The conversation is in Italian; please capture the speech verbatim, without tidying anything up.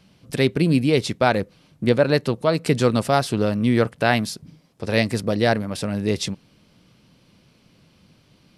tra i primi dieci, pare di aver letto qualche giorno fa sul New York Times, potrei anche sbagliarmi, ma sono il decimo.